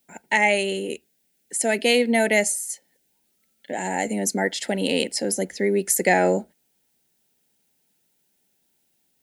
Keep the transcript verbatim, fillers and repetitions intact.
I, so I gave notice, uh, I think it was March twenty-eighth. So it was like three weeks ago.